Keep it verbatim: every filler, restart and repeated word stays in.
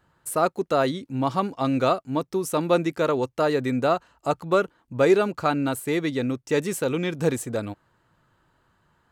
ಸಾಕುತಾಯಿ ಮಹಮ್ ಅಂಗಾ ಮತ್ತು ಸಂಬಂಧಿಕರ ಒತ್ತಾಯದಿಂದ ಅಕ್ಬರ್ ಬೈರಮ್ ಖಾನ್ ನ ಸೇವೆಯನ್ನು ತ್ಯಜಿಸಲು ನಿರ್ಧರಿಸಿದನು.